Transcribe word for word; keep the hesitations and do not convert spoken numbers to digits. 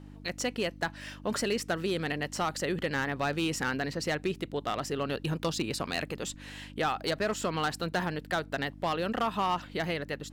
Et sekin, että onko se listan viimeinen, että saako se yhden äänen vai viisi ääntä, niin se siellä Pihtiputaalla silloin on ihan tosi iso merkitys. Ja, ja perussuomalaiset on tähän nyt käyttäneet paljon rahaa, ja heillä tietysti